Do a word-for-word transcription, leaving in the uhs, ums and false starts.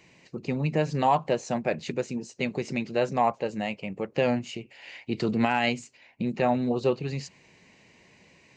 Porque muitas notas são, pa- tipo assim, você tem o conhecimento das notas, né, que é importante e tudo mais. Então, os outros